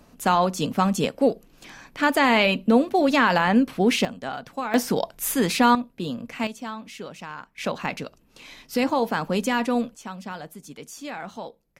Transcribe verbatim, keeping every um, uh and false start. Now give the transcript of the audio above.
遭警方解雇。他在农布亚兰普省的托儿所刺伤并开枪射杀受害者，随后返回家中枪杀了自己的妻儿后